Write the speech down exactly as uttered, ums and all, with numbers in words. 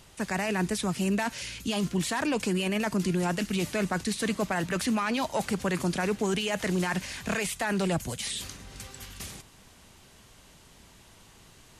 sacar adelante su agenda y a impulsar lo que viene en la continuidad del proyecto del Pacto Histórico para el próximo año, o que por el contrario podría terminar restándole apoyos?